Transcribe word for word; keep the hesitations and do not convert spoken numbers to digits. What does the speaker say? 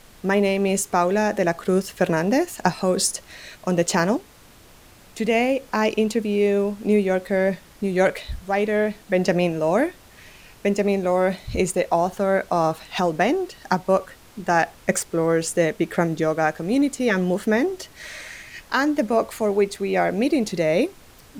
My name is Paula de la Cruz Fernandez, a host on the channel. Today, I interview New Yorker, New York writer Benjamin Lohr. Benjamin Lohr is the author of Hellbent, a book that explores the Bikram yoga community and movement. And the book for which we are meeting today,